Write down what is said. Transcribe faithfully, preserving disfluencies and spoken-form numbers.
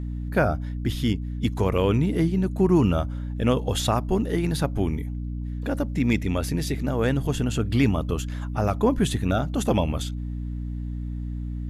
Π.χ. η κορώνη έγινε κουρούνα, ενώ ο σάπων έγινε σαπούνι. Κάτω από τη μύτη μας είναι συχνά ο ένοχος ενός εγκλήματος, αλλά ακόμα πιο συχνά το στόμα μας.